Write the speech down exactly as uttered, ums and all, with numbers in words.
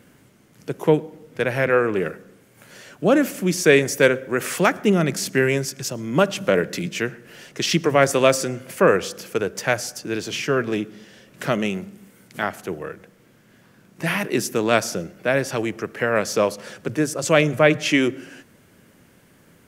The quote that I had earlier. What if we say instead of reflecting on experience is a much better teacher because she provides the lesson first for the test that is assuredly coming afterward. That is the lesson. That is how we prepare ourselves. But this, so I invite you